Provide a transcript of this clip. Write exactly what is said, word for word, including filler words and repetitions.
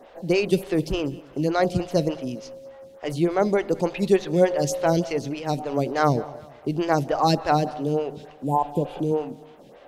At the age of thirteen, in the nineteen seventies, as you remember, the computers weren't as fancy as we have them right now. They didn't have the iPad, no laptops, no